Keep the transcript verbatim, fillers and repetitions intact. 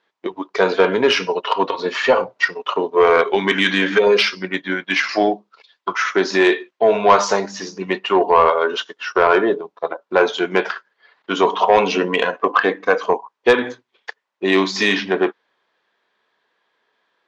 Et au bout de quinze vingt minutes, je me retrouve dans une ferme. Je me retrouve euh, au milieu des vaches, au milieu de- des chevaux. Donc, je faisais au moins cinq six demi-tours euh, jusqu'à ce que je suis arrivé. Donc, à la place de mettre deux heures trente, j'ai mis à peu près quatre heures quelques. Et aussi, je n'avais